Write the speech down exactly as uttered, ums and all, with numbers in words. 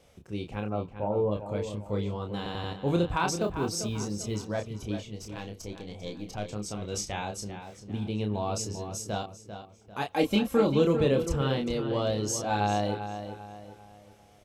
Kind of a follow-up question for you on that. Over the past couple of seasons, his reputation has kind of taken a hit. You touch on some of the stats and leading in losses and stuff. I, I think for a little bit of time it was... Uh,